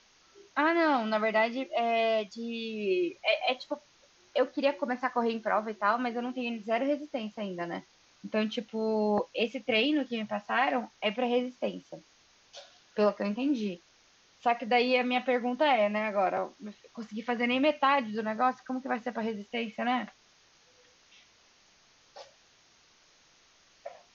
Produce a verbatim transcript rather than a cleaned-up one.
Ah, não, na verdade é de. É, é tipo, eu queria começar a correr em prova e tal, mas eu não tenho zero resistência ainda, né? Então, tipo, esse treino que me passaram é pra resistência, pelo que eu entendi. Só que daí a minha pergunta é, né, agora, eu consegui fazer nem metade do negócio, como que vai ser pra resistência, né?